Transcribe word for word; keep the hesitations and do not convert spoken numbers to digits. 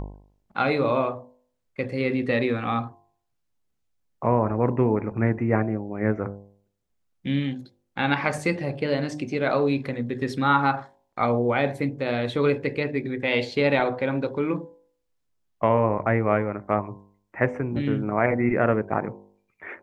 ايوه اه، كانت هي دي تقريبا اه. اه انا برضو الاغنيه دي يعني مميزه. امم انا حسيتها كده، ناس كتيره قوي كانت بتسمعها، او عارف انت شغل التكاتك بتاع الشارع والكلام ده كله. اه ايوه ايوه انا فاهمه. تحس ان امم النوعيه دي قلبت عليهم.